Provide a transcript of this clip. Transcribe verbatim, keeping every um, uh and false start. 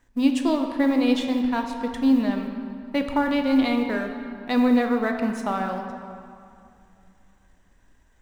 Mutual recrimination passed between them. They parted in anger and were never reconciled.